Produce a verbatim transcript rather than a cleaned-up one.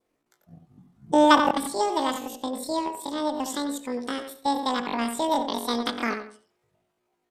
La duració de la suspensió serà de dos anys comptats des de l'aprovació del present acord.